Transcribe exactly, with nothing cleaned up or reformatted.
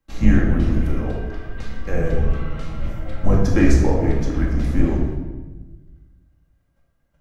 here in Wrigleyville and went to baseball games at Wrigley Field.